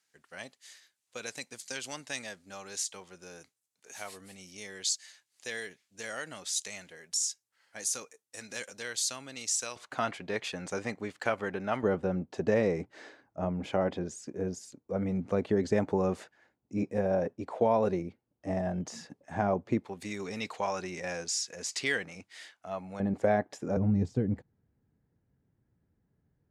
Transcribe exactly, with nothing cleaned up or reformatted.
right? But I think if there's one thing I've noticed over the however many years, there there are no standards, right? So and there there are so many self contradictions. I think we've covered a number of them today. Um, Shart is is I mean, like your example of e- uh, equality and how people view inequality as as tyranny, um, when in fact only a certain